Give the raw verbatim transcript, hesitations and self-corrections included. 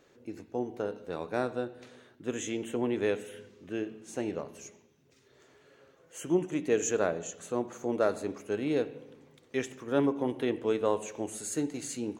e de Ponta Delgada, dirigindo-se a um universo de cem idosos. Segundo critérios gerais que serão aprofundados em portaria, este programa contempla idosos com sessenta e cinco